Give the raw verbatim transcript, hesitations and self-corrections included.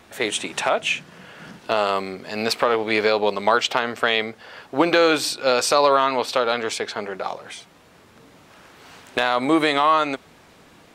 F H D Touch, um, and this product will be available in the March timeframe. Windows uh, Celeron will start under six hundred dollars. Now moving on,